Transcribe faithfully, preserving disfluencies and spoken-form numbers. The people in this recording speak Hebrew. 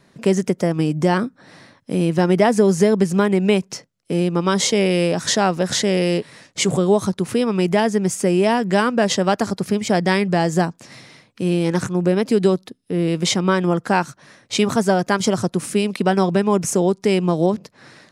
מרכזת את המידע, והמידע הזה עוזר בזמן אמת, ממש עכשיו, איך ששוחררו החטופים, המידע הזה מסייע גם בהשבת החטופים שעדיין בעזה. אנחנו באמת יודעות ושמענו על כך שעם חזרתם של החטופים קיבלנו הרבה מאוד בשורות מרות,